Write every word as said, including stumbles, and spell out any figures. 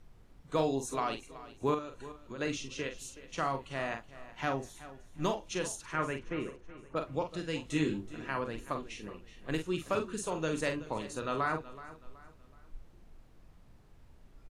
goals like work, relationships, childcare, health, not just how they feel, but what do they do and how are they functioning. And if we focus on those endpoints and allow